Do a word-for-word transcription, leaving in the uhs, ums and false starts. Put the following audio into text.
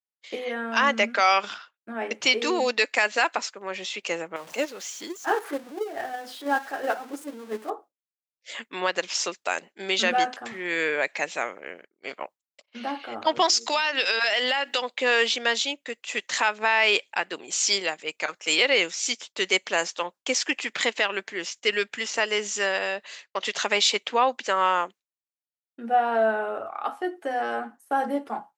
Et Ah hem, d'accord. ouais Tu es et d'où de Casa? Parce que moi je suis casablancaise aussi. ah c'est vrai, heu, je suis à Ca à vous c'est mauvais temps? Moi d'Elf Sultan, mais j'habite D'accord, plus à Casa, heu, mais bon. d'accord, Tu OK, penses quoi, OK. heu, là donc heu, j'imagine que tu travailles à domicile avec Outlier et aussi tu te déplaces, donc qu'est-ce que tu préfères le plus? Tu es le plus à l'aise, heu, quand tu travailles chez toi ou bien Bah, en fait, heu, ça dépend.